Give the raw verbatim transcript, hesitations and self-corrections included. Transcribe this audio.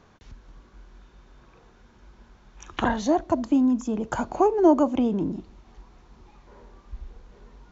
прожарка две недели какой много времени